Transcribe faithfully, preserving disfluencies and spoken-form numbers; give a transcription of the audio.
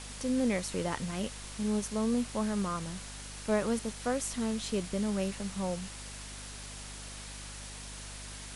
in the nursery that night and was lonely for her mama, for it was the first time she had been away from home.